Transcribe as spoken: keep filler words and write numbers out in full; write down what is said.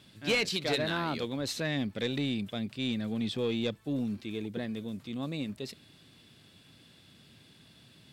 dieci gennaio, come sempre, lì in panchina con i suoi appunti che li prende continuamente.